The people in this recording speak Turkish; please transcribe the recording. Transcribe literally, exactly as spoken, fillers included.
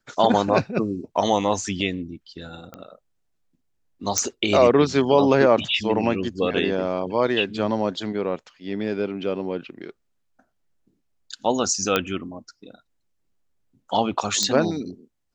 Ama nasıl ama nasıl yendik ya. Nasıl Ya eridik. Ruzi vallahi Nasıl artık zoruma içimin ruhları gitmiyor ya. eritti. Var ya İçimin... canım acımıyor artık. Yemin ederim canım acımıyor. Valla size acıyorum artık ya. Abi kaç sene Ben oldu?